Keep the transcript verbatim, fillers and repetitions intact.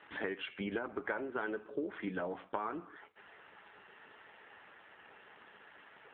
Feldspieler begann seine Profilaufbahn